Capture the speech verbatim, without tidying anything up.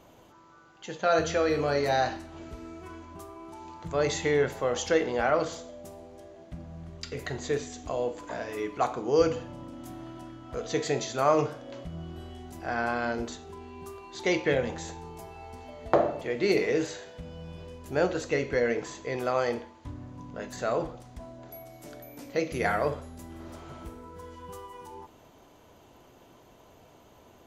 Just thought I'd show you my uh, device here for straightening arrows. It consists of a block of wood about six inches long and skate bearings. The idea is to mount the skate bearings in line like so. Take the arrow,